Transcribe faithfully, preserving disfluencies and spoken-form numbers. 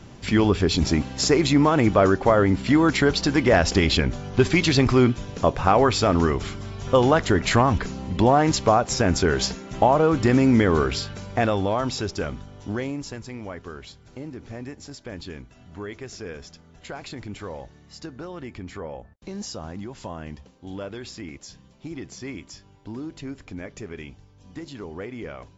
Fuel efficiency saves you money by requiring fewer trips to the gas station. The features include a power sunroof, electric trunk, blind spot sensors, auto dimming mirrors, an alarm system, rain sensing wipers, independent suspension, brake assist, traction control, stability control. Inside you'll find leather seats, heated seats, Bluetooth connectivity, digital radio,